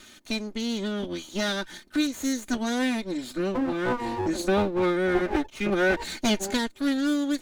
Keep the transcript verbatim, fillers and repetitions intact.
can be who we are. Chris is the word, there's no word, there's no word that you heard. It's got through with